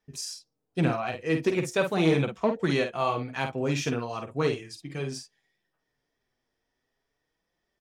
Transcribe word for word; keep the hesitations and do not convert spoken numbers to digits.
it's, you know, I, I think it's definitely an appropriate um, appellation in a lot of ways because